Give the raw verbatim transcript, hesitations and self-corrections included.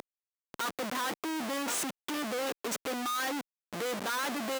अपधातु दे सिक्के दे इस्तेमाल दे बाद दे